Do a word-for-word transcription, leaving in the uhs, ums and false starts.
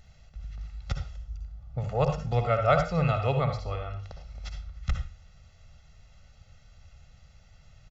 Вот, благодарствую на добром слове.